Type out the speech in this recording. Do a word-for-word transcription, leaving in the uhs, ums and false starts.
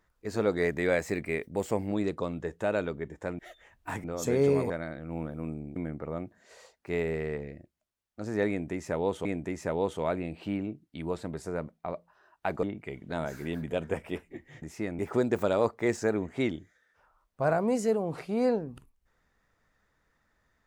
Eso es lo que te iba a decir, que vos sos muy de contestar a lo que te están... Ay, no, sí. De hecho, me acuerdo en un, en un perdón, que no sé si alguien te dice a vos o alguien te dice a vos o alguien Gil y vos empezás a... a, a que nada, quería invitarte a que diciendo, que cuentes para vos qué es ser un Gil. Para mí ser un Gil